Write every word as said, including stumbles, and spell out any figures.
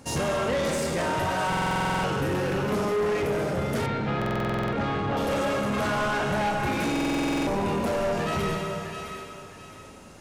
Sunny sky, little Maria, of my happy home.